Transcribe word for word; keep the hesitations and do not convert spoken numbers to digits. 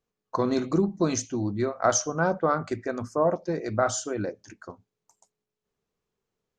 Con il gruppo in studio ha suonato anche pianoforte e basso elettrico.